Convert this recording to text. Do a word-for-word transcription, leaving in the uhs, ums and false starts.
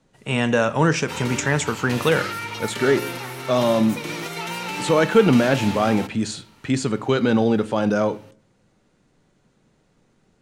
and uh, ownership can be transferred free and clear. That's great. Um, so I couldn't imagine buying a piece piece of equipment only to find out